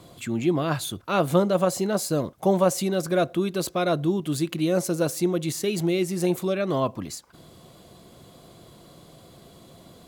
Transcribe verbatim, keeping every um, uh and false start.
vinte e um de março, a Vanda Vacinação, com vacinas gratuitas para adultos e crianças acima de seis meses em Florianópolis.